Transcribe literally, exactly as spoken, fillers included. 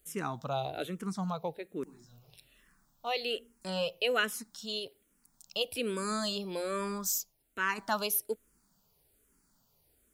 para a gente transformar qualquer coisa? Olha, é, eu acho que entre mãe, irmãos, pai, talvez o